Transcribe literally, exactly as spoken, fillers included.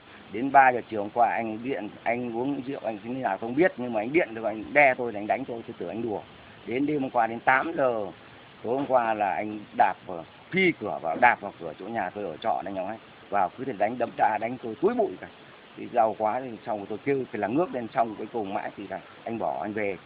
Đến ba giờ chiều hôm qua anh điện, anh uống rượu anh thế nào không biết, nhưng mà anh điện được anh đe tôi, đánh đánh tôi, tôi tưởng anh đùa. Đến đêm hôm qua đến tám giờ tối hôm qua là anh đạp vào, phi cửa vào, đạp vào cửa chỗ nhà tôi ở trọ này, nhau ấy vào cứ thể đánh đấm đá đánh tôi túi bụi cả. Thì đau quá thì xong rồi tôi kêu thì là ngước lên, xong cuối cùng mãi thì là anh bỏ anh về.